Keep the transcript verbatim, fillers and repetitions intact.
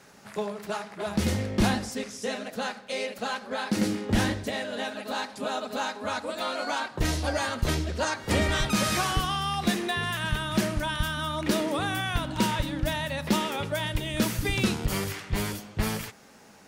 Four o'clock rock, five, six, seven o'clock, eight o'clock rock, nine, ten, eleven o'clock, twelve o'clock rock. We're gonna rock around the clock tonight. We're calling out around the world. Are you ready for a brand new beat?